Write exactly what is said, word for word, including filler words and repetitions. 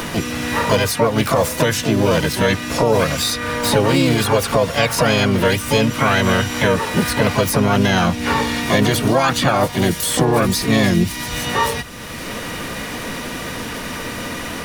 but it's what we call thirsty wood. It's very porous. So we use what's called X I M, a very thin primer. Here, we're just going to put some on now. And just watch how it absorbs in.